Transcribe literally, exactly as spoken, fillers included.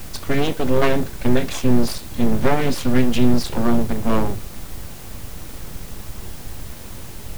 Scree could land connections in various regions around the globe.